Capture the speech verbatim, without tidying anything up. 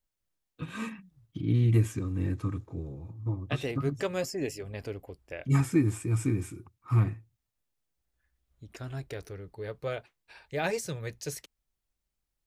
いいですよね、トルコ。まあだって私なんです物価も安いですよね、トルコって。安いです、安いです。はい。行かなきゃトルコ。やっぱ、いや、アイスもめっちゃ好き